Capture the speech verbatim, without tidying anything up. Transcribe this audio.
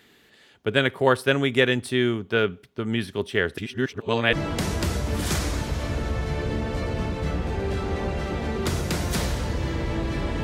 But then, of course, then we get into the, the musical chairs.